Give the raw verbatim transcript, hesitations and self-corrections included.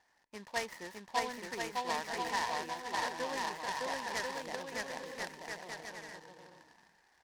In places, in fallen trees, large